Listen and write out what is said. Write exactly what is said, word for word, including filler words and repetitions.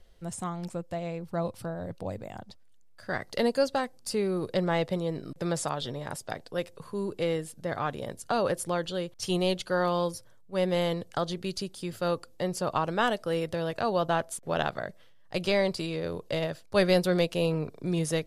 the songs that they wrote for a boy band. Correct. And it goes back to, in my opinion, the misogyny aspect. Like, who is their audience? Oh, it's largely teenage girls, women, L G B T Q folk. And so automatically they're like, oh, well, that's whatever. I guarantee you, if boy bands were making music